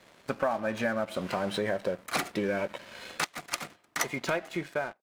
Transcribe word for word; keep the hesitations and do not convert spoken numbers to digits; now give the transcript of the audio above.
The problem, they jam up sometimes, so you have to do that. If you type too fast,